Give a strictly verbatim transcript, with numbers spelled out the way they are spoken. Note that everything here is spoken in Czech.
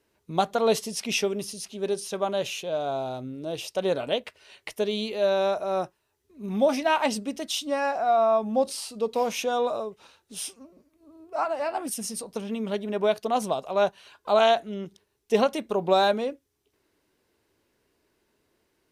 materialistický, šovinistický vědec třeba než, než tady Radek, který možná až zbytečně moc do toho šel, já nevím, jestli s otevřeným hledím, nebo jak to nazvat, ale, ale tyhle ty problémy